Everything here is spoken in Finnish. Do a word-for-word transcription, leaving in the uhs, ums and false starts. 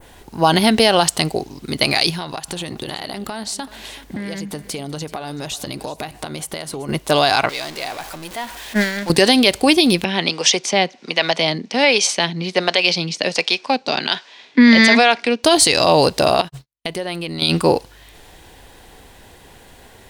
vanhempien lasten kuin mitenkään ihan vastasyntyneiden kanssa. Mm. Ja sitten siinä on tosi paljon myös sitä niin kuin opettamista ja suunnittelua ja arviointia ja vaikka mitä. Mm. Mutta jotenkin, että kuitenkin vähän niin kuin sit se, että mitä mä teen töissä, niin sitten mä tekisinkin sitä yhtäkkiä kotona. Mm. Että se voi olla kyllä tosi outoa. Että jotenkin niin kuin,